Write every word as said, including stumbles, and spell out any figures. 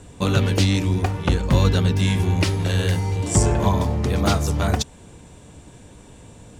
عالم بیرو یه آدم دیوونه، آه یه مغز پنج